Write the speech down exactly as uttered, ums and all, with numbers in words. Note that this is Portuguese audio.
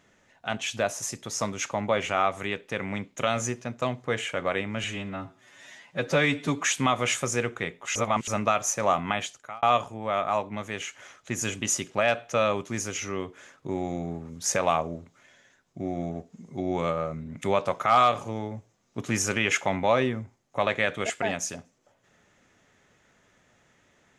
Antes dessa situação dos comboios já haveria de ter muito trânsito, então, pois, agora imagina. Então, e tu costumavas fazer o quê? Costumavas andar, sei lá, mais de carro? A- Alguma vez utilizas bicicleta? Utilizas o, o, sei lá, o, o, o, ah, o autocarro? Utilizarias comboio? Qual é que é a tua Epá, experiência?